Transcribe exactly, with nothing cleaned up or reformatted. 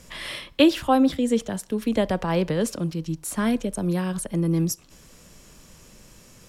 Ich freue mich riesig, dass du wieder dabei bist und dir die Zeit jetzt am Jahresende nimmst,